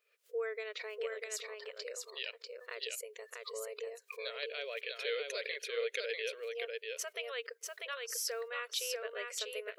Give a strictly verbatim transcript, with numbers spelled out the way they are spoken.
we're gonna try and get like a small tattoo. Yeah. tattoo. I just yeah. think that's a cool idea. Cool no, idea. I, I like it too. I, I, I think it's a really good idea. It's a really good idea. Something like something like so matchy, so but like matchy, something that